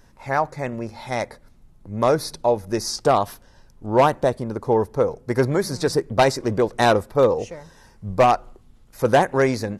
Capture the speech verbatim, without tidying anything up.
how can we hack most of this stuff right back into the core of Perl? Because Moose is just basically built out of Perl, sure. but for that reason,